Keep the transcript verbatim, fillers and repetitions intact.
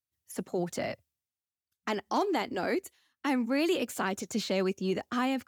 support it. And on that note, I'm really excited to share with you that I have